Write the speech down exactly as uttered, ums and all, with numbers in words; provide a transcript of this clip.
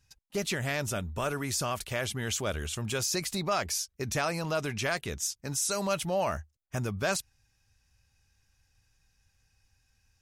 Get your hands on buttery soft cashmere sweaters from just sixty bucks, Italian leather jackets, and so much more. And the best